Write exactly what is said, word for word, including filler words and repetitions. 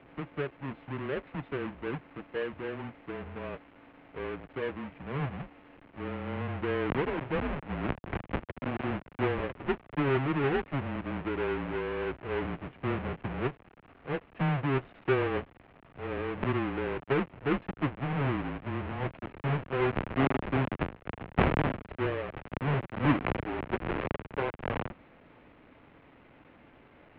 picked up this little exercise bike for five dollars from uh, uh, the Salvation Army. And uh, what I've done here is uh, hook the little alternator that I, uh, I was experimenting with up to this uh, uh, little uh, bike, bicycle generator here, and that's the twenty-five volt station. It's uh, nice to use, so it's uh,